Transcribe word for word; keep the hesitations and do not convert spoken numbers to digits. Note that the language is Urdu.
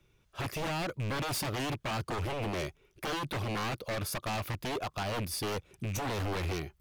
ہتھیار بر صغیر پاک و ہند میں کئی توہمات اور ثقافتی عقائد سے جڑے ہوئے ہیں۔